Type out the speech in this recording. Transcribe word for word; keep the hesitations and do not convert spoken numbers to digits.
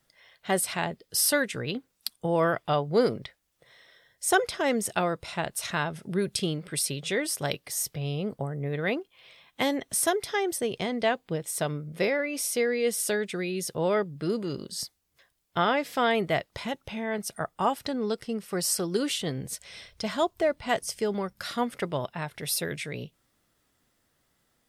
has had surgery or a wound. Sometimes our pets have routine procedures like spaying or neutering, and sometimes they end up with some very serious surgeries or boo-boos. I find that pet parents are often looking for solutions to help their pets feel more comfortable after surgery.